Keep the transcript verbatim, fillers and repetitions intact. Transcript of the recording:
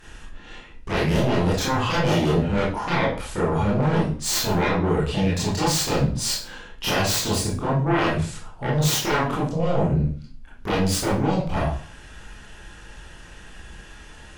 Penny lit her honey in her crop for her mates who are working at a distance, just as the good wife, on the stroke of one, brings the reaper.